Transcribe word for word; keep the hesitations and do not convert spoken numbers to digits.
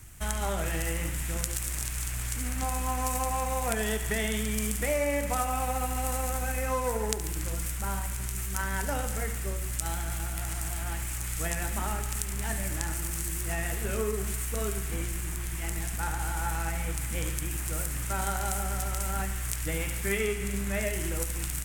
My baby boy, oh goodbye, my lover goodbye. Where am I and around yellow golden and bye, baby goodbye. They bring me love.